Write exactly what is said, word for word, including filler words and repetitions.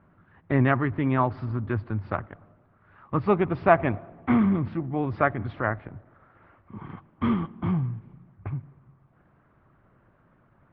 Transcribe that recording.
and everything else is a distant second. Let's look at the second Super Bowl, the second distraction.